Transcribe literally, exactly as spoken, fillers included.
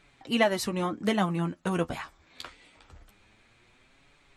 y la desunión de la Unión Europea.